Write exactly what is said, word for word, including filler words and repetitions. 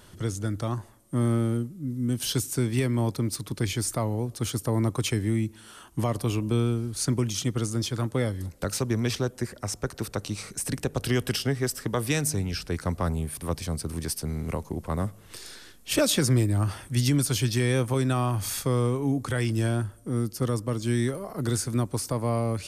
prezydenta. My wszyscy wiemy o tym, co tutaj się stało, co się stało na Kociewiu i warto, żeby symbolicznie prezydent się tam pojawił. Tak sobie myślę, tych aspektów takich stricte patriotycznych jest chyba więcej niż w tej kampanii w dwa tysiące dwudziestym roku u pana. Świat się zmienia. Widzimy, co się dzieje. Wojna w Ukrainie, coraz bardziej agresywna postawa